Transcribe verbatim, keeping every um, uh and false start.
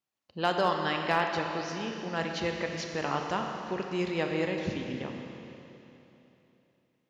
La donna ingaggia così una ricerca disperata pur di riavere il figlio.